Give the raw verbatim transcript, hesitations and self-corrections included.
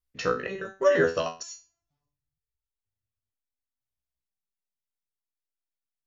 Terminator, what are your thoughts?